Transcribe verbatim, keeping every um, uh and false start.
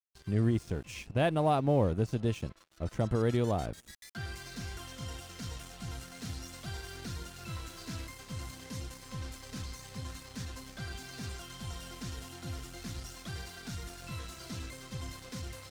new research. That and a lot more this edition of Trumpet Radio Live.